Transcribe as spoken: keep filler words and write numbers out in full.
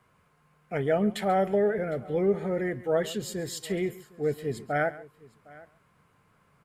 A young toddler in a blue hoodie brushes his teeth with his back.